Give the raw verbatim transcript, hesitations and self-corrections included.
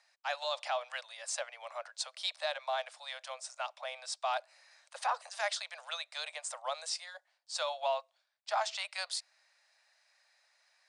I love Calvin Ridley at seventy-one hundred, so keep that in mind if Julio Jones is not playing this spot. The Falcons have actually been really good against the run this year, so while Josh Jacobs,